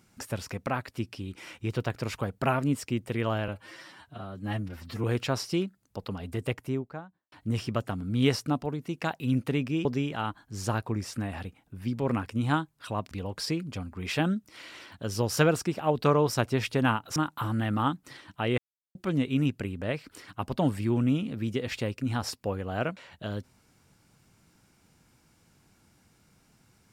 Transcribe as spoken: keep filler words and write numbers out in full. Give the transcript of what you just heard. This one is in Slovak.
gangsterské praktiky. Je to tak trošku aj právnický thriller, najmä v druhej časti, potom aj detektívka. Nechýba tam miestna politika, intrigy a zákulisné hry. Výborná kniha, Chlap Biloxi, John Grisham. Zo severských autorov sa tešte na Anema a je úplne iný príbeh. A potom v júni vyjde ešte aj kniha Spoiler.